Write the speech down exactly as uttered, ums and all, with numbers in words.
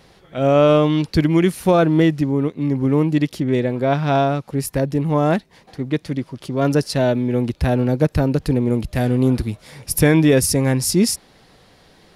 Um, turi muri Foire Made in Burundi iri kibera ngaha kuri Stade Intwari. Twebwe turi ku kibanza cha mirongo itanu na gatandatu na mirongo itanu n'indwi, stand ya cinquante-six.